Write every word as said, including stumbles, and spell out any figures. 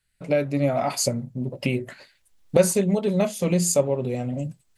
هتلاقي الدنيا احسن بكتير. بس الموديل نفسه لسه برضه يعني